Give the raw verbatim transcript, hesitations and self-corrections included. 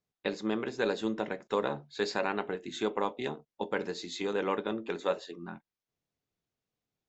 Els membres de la Junta Rectora cessaran a petició pròpia o per decisió de l'òrgan que els va designar.